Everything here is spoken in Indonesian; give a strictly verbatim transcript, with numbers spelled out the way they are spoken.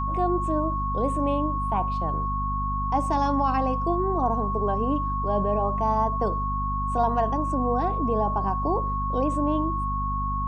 Welcome to listening section. Assalamualaikum warahmatullahi wabarakatuh. Selamat datang semua di lapak aku listening